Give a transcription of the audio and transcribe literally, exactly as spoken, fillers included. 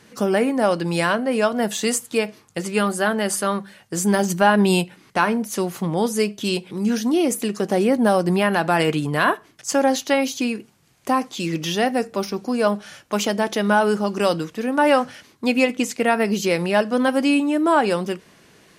Kolejne odmiany i one wszystkie związane są z nazwami tańców, muzyki. Już nie jest tylko ta jedna odmiana balerina. Coraz częściej takich drzewek poszukują posiadacze małych ogrodów, którzy mają niewielki skrawek ziemi albo nawet jej nie mają.